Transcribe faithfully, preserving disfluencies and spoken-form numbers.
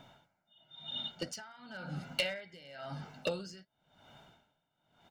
The town of Airedale owes its